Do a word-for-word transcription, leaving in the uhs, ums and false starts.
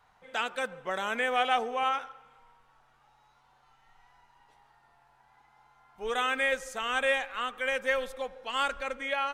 ताकत बढ़ाने वाला हुआ, पुराने सारे आंकड़े थे उसको पार कर दिया।